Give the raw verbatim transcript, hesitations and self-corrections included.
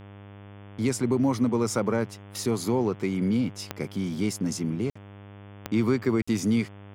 Если бы можно было собрать все золото и медь, какие есть на земле, и выковать из них